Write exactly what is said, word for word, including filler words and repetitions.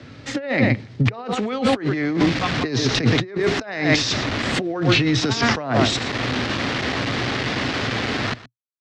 thing. God's will for you is to give thanks for Jesus Christ.